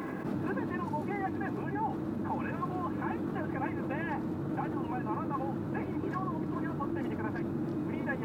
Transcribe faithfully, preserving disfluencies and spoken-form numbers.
全てのご契約で無料。これはもう最高でしかないですね。ラジオの前のあなたもぜひ無料のお見込みを取ってみてください。フリーダイヤル